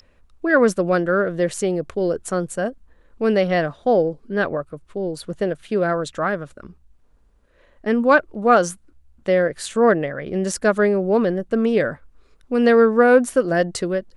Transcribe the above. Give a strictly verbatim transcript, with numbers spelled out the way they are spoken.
Where was the wonder of their seeing a pool at sunset, when they had a whole network of pools within a few hours' drive of them? And what was there extraordinary in discovering a woman at the Mere, when there were roads that led to it,